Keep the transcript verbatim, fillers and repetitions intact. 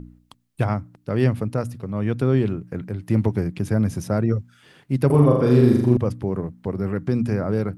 Ya, está bien, fantástico. No, yo te doy el, el- el tiempo que, que sea necesario y te vuelvo a pedir disculpas por, por de repente haber